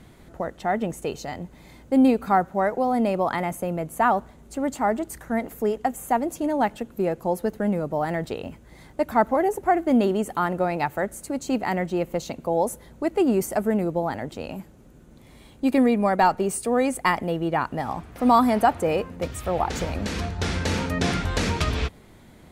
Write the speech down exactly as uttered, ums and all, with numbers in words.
Port charging station. The new carport will enable N S A Mid-South to recharge its current fleet of seventeen electric vehicles with renewable energy. The carport is a part of the Navy's ongoing efforts to achieve energy-efficient goals with the use of renewable energy. You can read more about these stories at Navy dot mil. From All Hands Update, thanks for watching.